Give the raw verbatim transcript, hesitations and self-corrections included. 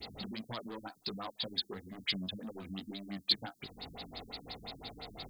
to be quite relaxed about Facebook and technology being used to capture.